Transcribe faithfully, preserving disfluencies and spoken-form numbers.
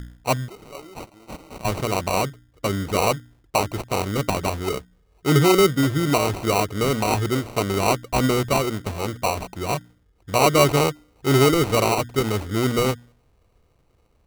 अब फैसलाबाद, पंजाब, पाकिस्तान में पैदा हुए। इन्होंने बीसी मार्शलात में माहिरुल सम्राट अमर का इम्तहान पास किया। बाद आजा इन्होंने ज़राअत के मज़मून में